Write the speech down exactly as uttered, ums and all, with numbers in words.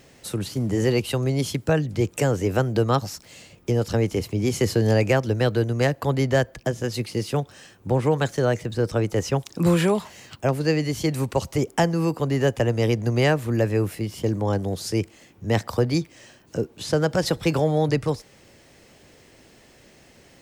Sous le signe des élections municipales des quinze et vingt-deux mars. Et notre invité ce midi, c'est Sonia Lagarde, le maire de Nouméa, candidate à sa succession. Bonjour, merci d'avoir accepté notre invitation. Bonjour. Alors, vous avez décidé de vous porter à nouveau candidate à la mairie de Nouméa. Vous l'avez officiellement annoncé mercredi. Euh, ça n'a pas surpris grand monde et pour...